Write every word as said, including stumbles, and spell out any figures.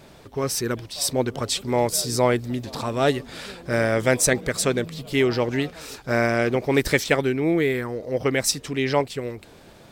C'est l'aboutissement de pratiquement six ans et demi de travail, euh, vingt-cinq personnes impliquées aujourd'hui. Euh, donc on est très fiers de nous et on, on remercie tous les gens qui ont...